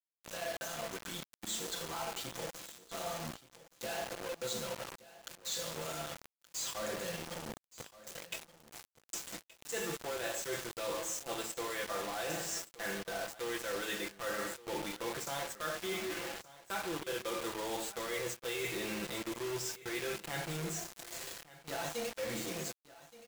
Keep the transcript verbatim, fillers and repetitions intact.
that uh, would be useful to a lot of people um, that the world doesn't know about. So uh, it's harder than anyone would think. You said before that search results tell the story of our lives, and uh, stories are a really big part of what we focus on at Sparkfeed. Talk a little bit about the role story has played in, in Google's creative campaigns. Yeah, I think everything is